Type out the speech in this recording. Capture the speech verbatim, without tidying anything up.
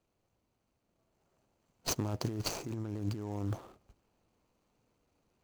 смотреть фильм легион